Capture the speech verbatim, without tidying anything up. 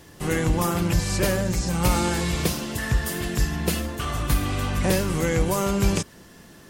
Everyone says hi. Everyone